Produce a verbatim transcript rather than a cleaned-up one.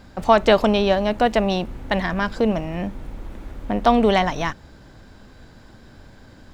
พอเจอคนเยอะๆงั้นก็จะมีปัญหามากขึ้นเหมือนมันต้องดูแลหลายอย่าง